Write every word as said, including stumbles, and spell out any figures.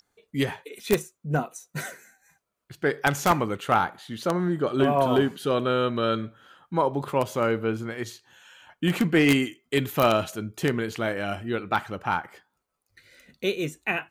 Yeah. It's just nuts. It's big, and some of the tracks, you some of them you got loop to oh. loops on them and multiple crossovers, and it's you could be in first, and two minutes later you're at the back of the pack. It is